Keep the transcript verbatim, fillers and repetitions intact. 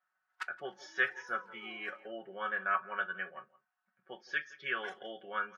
I pulled six of the old one and not one of the new one. I pulled six teal old ones